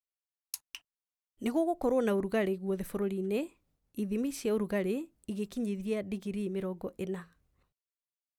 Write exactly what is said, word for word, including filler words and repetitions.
Nĩguo gũkorwo na ũrugarĩ guothe bũrũri-inĩ, ithimi cia ũrugarĩ igĩkinyĩria digirii mĩrongo ĩna.